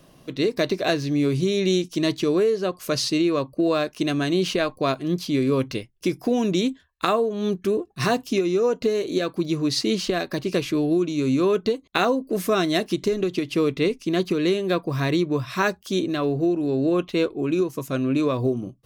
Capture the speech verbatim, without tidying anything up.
katika azimio hili kinachoweza kufasiriwa kuwa kinamaanisha kwa nchi yoyote, kikundi au mtu haki yoyote ya kujihusisha katika shughuli yoyote au kufanya kitendo chochote kinacholenga kuharibu haki na uhuru wowote uliofafanuliwa humu.